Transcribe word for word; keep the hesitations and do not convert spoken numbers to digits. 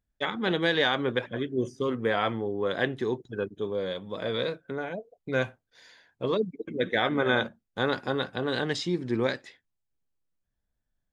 يا عم انا مالي يا عم بالحديد والصلب يا عم وانتي اوكسيدنت و- انا انا الله يقول لك يا عم، انا انا انا انا انا شيف دلوقتي.